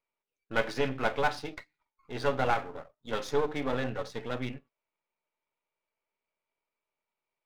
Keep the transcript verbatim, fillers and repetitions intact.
L'exemple clàssic és el de l'àgora i el seu equivalent del segle vint,